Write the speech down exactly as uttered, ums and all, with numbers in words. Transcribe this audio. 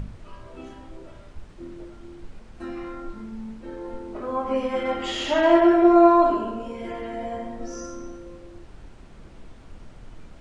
Powietrzem moim jest